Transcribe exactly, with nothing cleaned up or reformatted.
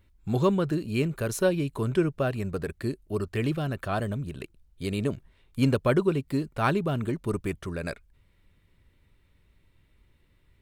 முஹம்மது ஏன் கர்சாயை கொன்றிருப்பார் என்பதற்கு ஒரு தெளிவான காரணம் இல்லை, எனினும் இந்த படுகொலைக்கு தாலிபான்கள் பொறுப்பேற்றுள்ளனர்.